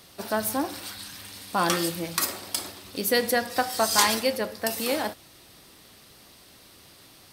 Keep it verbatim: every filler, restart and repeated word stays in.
हल्का सा पानी है। इसे जब तक पकाएंगे जब तक ये